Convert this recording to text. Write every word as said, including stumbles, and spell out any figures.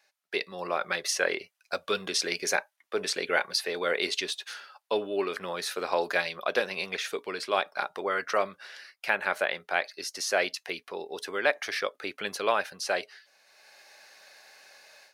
bit more like maybe say a Bundesliga's at Bundesliga atmosphere where it is just a wall of noise for the whole game. I don't think English football is like that, but where a drum can have that impact is to say to people, or to electroshock people into life and say,